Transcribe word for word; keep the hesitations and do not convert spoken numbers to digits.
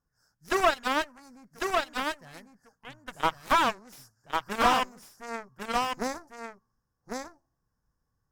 You and I, we need to, you and I, we need to understand the house belongs to, belongs to who?